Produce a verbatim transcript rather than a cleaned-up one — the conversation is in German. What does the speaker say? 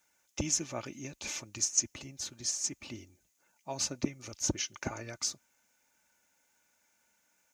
Diese variiert von Disziplin zu Disziplin, außerdem wird zwischen Kajaks